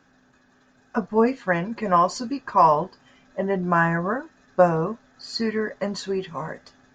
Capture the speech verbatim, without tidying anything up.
A boyfriend can also be called an admirer, beau, suitor and sweetheart.